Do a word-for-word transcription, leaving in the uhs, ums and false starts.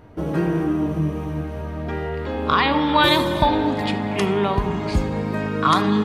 I wanna hold you close.